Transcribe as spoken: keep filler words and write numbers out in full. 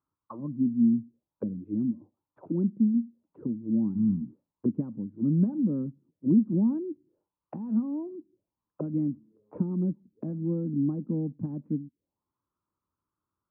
I will give you BetMGM will. twenty to one. Mm. The Cowboys. Remember, week one, at home, against Thomas, Edward, Michael, Patrick,